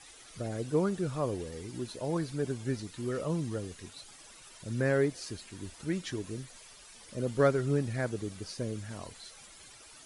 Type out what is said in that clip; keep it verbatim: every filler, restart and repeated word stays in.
By going to Holloway, which always meant a visit to her own relatives, a married sister with three children, and a brother who inhabited the same house.